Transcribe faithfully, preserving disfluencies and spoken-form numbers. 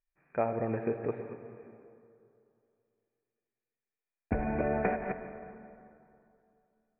Cabrones estos.